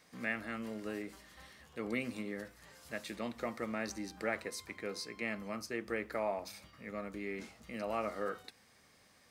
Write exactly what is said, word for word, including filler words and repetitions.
manhandle the, the wing here, that you don't compromise these brackets, because again, once they break off, you're going to be in a lot of hurt.